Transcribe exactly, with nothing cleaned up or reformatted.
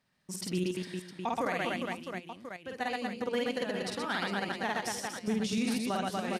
to be operating, but they believe that over time like that's reduced blood flow